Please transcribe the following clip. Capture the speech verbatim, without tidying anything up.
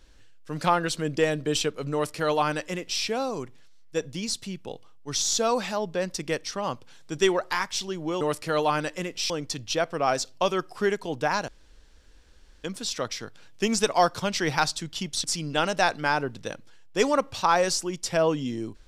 from Congressman Dan Bishop of North Carolina, and it showed that these people were so hell-bent to get Trump that they were actually willing North Carolina, and it's willing to jeopardize other critical data, infrastructure, things that our country has to keep. See, none of that mattered to them. They want to piously tell you